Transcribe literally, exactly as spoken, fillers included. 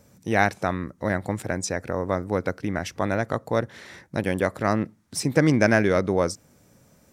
jártam olyan konferenciákra, ahol voltak klímás panelek, akkor nagyon gyakran szinte minden előadó az